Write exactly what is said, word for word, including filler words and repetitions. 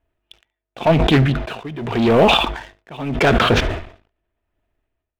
trente-huit rue de Briord, quarante-quatre